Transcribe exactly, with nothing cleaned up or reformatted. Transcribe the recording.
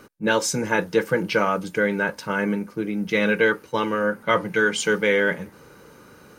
Nelson had different jobs during that time, including janitor, plumber, carpenter, surveyor, and